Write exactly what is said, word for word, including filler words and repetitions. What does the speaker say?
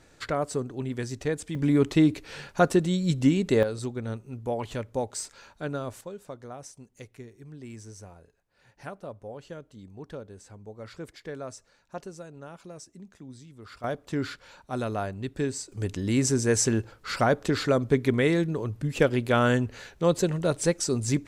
Staats- und Universitätsbibliothek hatte die Idee der sogenannten Borchert-Box, einer voll verglasten Ecke im Lesesaal. Hertha Borchert, die Mutter des Hamburger Schriftstellers, hatte seinen Nachlass inklusive Schreibtisch, allerlei Nippes mit Lesesessel, Schreibtischlampe, Gemälden und Bücherregalen neunzehnhundertsechsundsiebzig